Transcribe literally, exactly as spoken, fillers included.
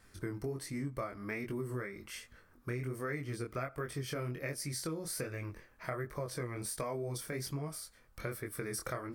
It's been brought to you by Made with Rage. Made with Rage is a black British owned Etsy store selling Harry Potter and Star Wars face masks, perfect for this current